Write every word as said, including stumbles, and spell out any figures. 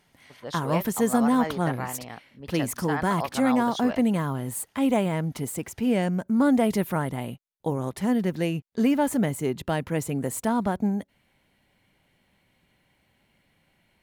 Our offices are now closed. Please call back during our opening hours, eight a m to six p m Monday to Friday, or alternatively, leave us a message by pressing the star button